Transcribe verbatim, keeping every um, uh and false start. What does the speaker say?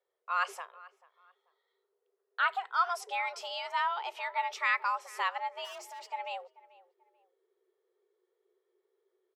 Awesome. I can almost guarantee you, though, if you're going to track all seven of these, there's going to be